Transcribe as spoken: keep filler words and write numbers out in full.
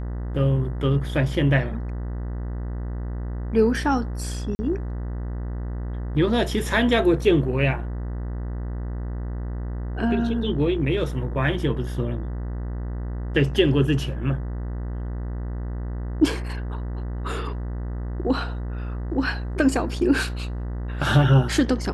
都都算现代吗？刘少奇。刘少奇参加过建国呀，跟新中国呃，没有什么关系，我不是说了吗？在建国之前嘛。我我邓小平。哈哈。是邓小